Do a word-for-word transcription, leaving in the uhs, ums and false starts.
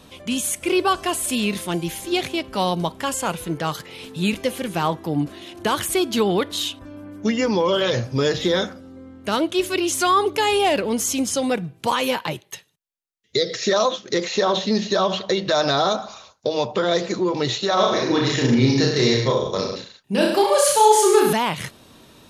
Die Skriba-kassier van die V G K Makassar vandag hier te verwelkom. Dag sê George. Goeiemôre, Mercia. Dankie vir die saamkuier, ons sien sommer baie uit. Ek self, ek self sien selfs uit daarna om 'n praatjie oor myself en oor die gemeente te hê vanoggend. Nou kom ons val sommer weg.